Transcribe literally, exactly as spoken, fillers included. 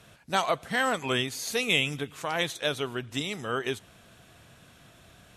Now, apparently, singing to Christ as a redeemer is